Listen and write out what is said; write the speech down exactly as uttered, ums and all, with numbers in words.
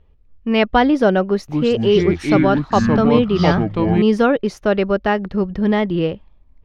নেপালী জনগোষ্ঠীয়ে এই উৎসৱত সপ্তমীৰ দিনা নিজৰ ইষ্ট দেৱতাক ধূপ ধূনা দিয়ে।